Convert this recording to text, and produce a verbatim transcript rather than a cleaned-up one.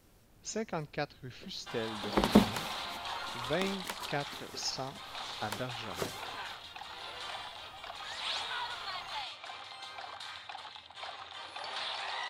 cinquante-quatre rue Fustel de Rouen, vingt-quatre cents à Bergerac.